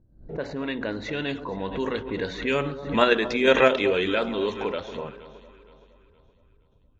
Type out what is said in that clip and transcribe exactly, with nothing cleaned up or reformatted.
Estas se unen canciones como Tu respiración, Madre Tierra y Bailando dos corazones.